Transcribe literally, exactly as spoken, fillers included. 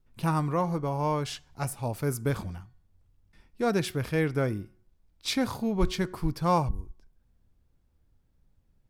که همراه باهاش از حافظ بخونم. یادش بخیر دایی، چه خوب و چه کوتاه بود.